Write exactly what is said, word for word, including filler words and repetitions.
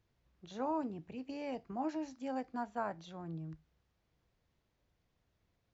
джонни привет можешь сделать назад джонни